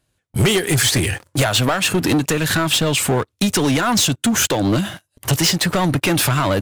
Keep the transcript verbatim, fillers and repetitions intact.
Meer investeren. Ja, ze waarschuwt in de Telegraaf zelfs voor Italiaanse toestanden. Dat is natuurlijk wel een bekend verhaal. Hè?